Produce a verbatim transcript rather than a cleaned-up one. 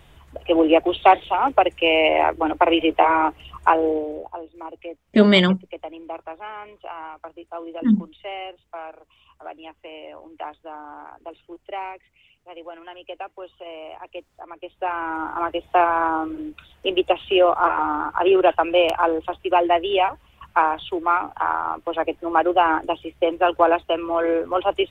que vulgui acostar-se perquè, bueno, per visitar el, els markets que, que tenim d'artesans, uh, per gaudir dels mm. concerts, per venir a fer un tast de, dels food trucks. És a dir, bueno, una miqueta pues, eh, aquest, amb, aquesta, amb aquesta invitació a, a viure també el festival de dia, a sumar a, pues, aquest número d'assistents del qual estem molt, molt satisfets